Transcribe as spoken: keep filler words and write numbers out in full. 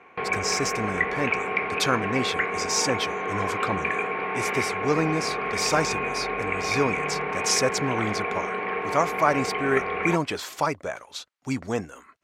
is consistently impending, determination is essential in overcoming them. It's this willingness, decisiveness, and resilience that sets Marines apart. With our fighting spirit, we don't just fight battles, we win them.